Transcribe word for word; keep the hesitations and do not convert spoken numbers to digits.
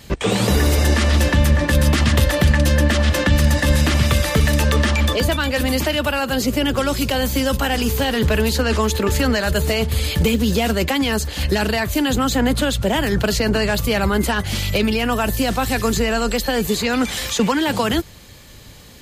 Sepan que el Ministerio para la Transición Ecológica ha decidido paralizar el permiso de construcción del A T C de Villar de Cañas. Las reacciones no se han hecho esperar. El presidente de Castilla-La Mancha, Emiliano García Paje, ha considerado que esta decisión supone la coherencia